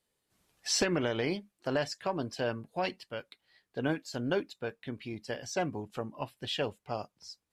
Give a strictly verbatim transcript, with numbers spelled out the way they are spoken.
Similarly, the less common term "whitebook" denotes a notebook computer assembled from off-the-shelf parts.